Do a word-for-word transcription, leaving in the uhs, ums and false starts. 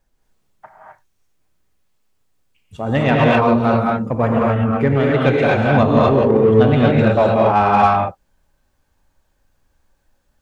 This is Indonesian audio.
Soalnya ya kalau kebanyakan game nanti kerjaanmu nggak bagus, nanti nggak bisa top up.